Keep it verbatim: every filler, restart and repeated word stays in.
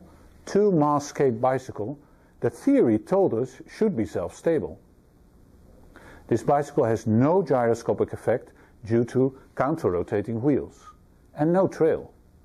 two-Moskate bicycle that theory told us should be self-stable. This bicycle has no gyroscopic effect due to counter-rotating wheels, and no trail.